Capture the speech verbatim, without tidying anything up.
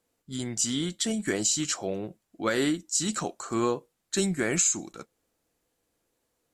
隐棘真缘吸虫为棘口科真缘属的动物。